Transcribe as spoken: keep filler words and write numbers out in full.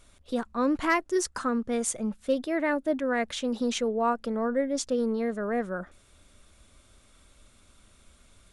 He unpacked his compass and figured out the direction he should walk in order to stay near the river.